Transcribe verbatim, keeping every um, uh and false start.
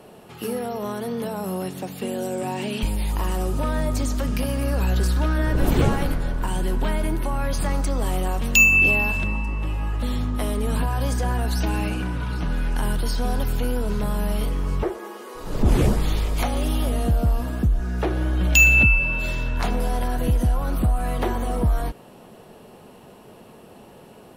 You don't wanna know if I feel alright. I don't wanna just forgive you, I just wanna be fine. I've been waiting for a sign to light up, yeah. And your heart is out of sight. I just wanna feel mine. Hey you, I'm gonna be the one for another one.